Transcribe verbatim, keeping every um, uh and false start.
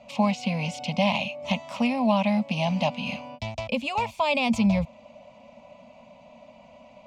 four Series today at Clearwater B M W. If you're financing your